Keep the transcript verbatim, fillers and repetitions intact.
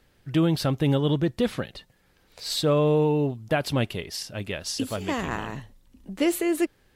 doing something a little bit different. So that's my case, I guess, if I'm making one. This is a